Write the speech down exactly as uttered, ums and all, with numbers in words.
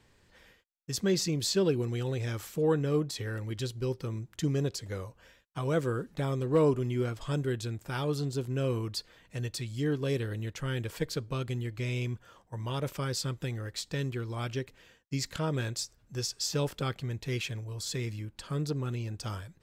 This may seem silly when we only have four nodes here and we just built them two minutes ago. However, down the road when you have hundreds and thousands of nodes and it's a year later and you're trying to fix a bug in your game or modify something or extend your logic, these comments, this self-documentation will save you tons of money and time.